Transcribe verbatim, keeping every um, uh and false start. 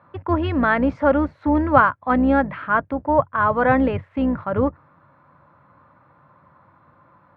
कोही मानिसहरू सुन वा अन्य धातुको आवरणले सिङहरू